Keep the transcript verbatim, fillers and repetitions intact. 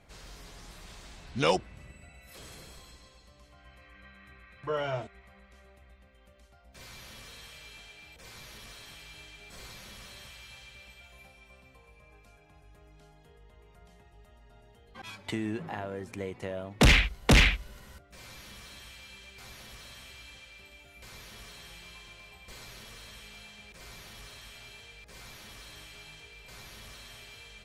Nope. Bruh. Two hours later.